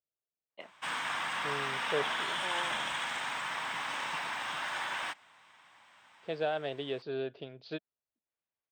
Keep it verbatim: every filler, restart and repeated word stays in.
嗯，确实。嗯。天使爱美丽也是挺知